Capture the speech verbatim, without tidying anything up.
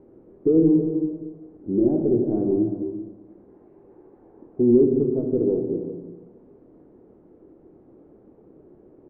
pero me apresaron, fui hecho sacerdote.